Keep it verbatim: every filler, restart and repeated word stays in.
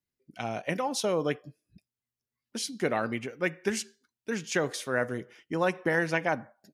Uh, and also, like, there's some good Army jokes. Like, there's there's jokes for every. You like bears? I got